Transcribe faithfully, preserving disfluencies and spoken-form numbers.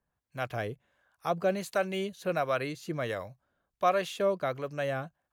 नाथाय आफगानिस्ताननि सोनाबारि सिमायाव पारस्य गाग्लोबनाया